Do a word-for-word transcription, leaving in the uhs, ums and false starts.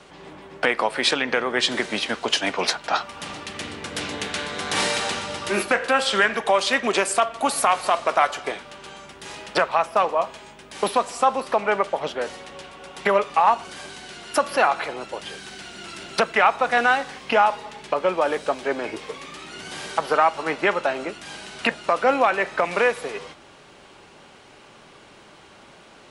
मैं एक official interrogation के बीच में कुछ नहीं बोल सकता। इंस्पेक्टर शिवेंदु कौशिक मुझे सब कुछ साफ साफ बता चुके हैं। जब हादसा हुआ उस वक्त सब उस कमरे में पहुंच गए थे, केवल आप सबसे आखिर में पहुंचे, जबकि आपका कहना है कि आप बगल वाले कमरे में ही थे। अब जरा आप हमें यह बताएंगे कि बगल वाले कमरे से